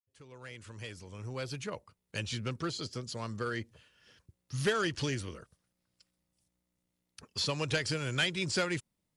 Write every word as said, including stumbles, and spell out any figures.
To Lorraine from Hazelden, who has a joke. And she's been persistent, so I'm very, very pleased with her. Someone texted in in nineteen seventy-four.